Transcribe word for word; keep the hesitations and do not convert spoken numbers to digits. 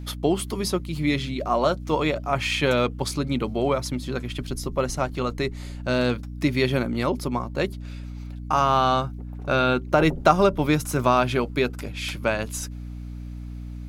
spoustu vysokých věží, ale to je až poslední dobou, já si myslím, že tak ještě před sto padesáti lety ty věže neměl, co má teď. A tady tahle pověst se váže opět ke Švédsku.